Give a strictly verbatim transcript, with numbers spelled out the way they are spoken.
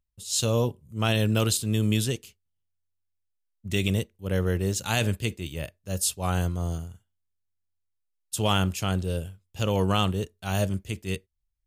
So you might have noticed the new music. Digging it, whatever it is. I haven't picked it yet. That's why I'm uh that's why I'm trying to pedal around it. I haven't picked it.